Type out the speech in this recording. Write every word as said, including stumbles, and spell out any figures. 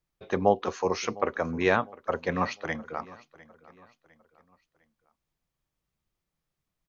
té molta força per canviar perquè no es trenca.